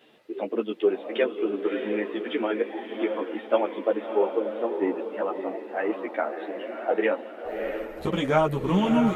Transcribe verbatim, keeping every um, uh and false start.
que são produtores, pequenos produtores do município de Manga, que estão aqui para expor a posição deles em relação a esse caso. Adriano. Muito obrigado, Bruno.